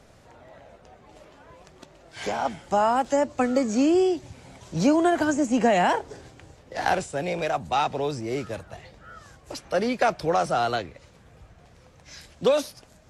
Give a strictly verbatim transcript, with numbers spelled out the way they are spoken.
क्या बात है पंडित जी, ये हुनर कहाँ से सीखा यार? यार सनी, मेरा बाप रोज यही करता है, बस तरीका थोड़ा सा अलग है। दोस्त,